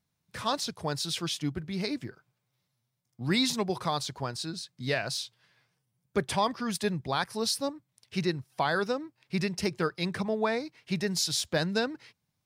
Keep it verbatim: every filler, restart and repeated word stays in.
consequences for stupid behavior. Reasonable consequences, yes. But Tom Cruise didn't blacklist them. He didn't fire them. He didn't take their income away. He didn't suspend them.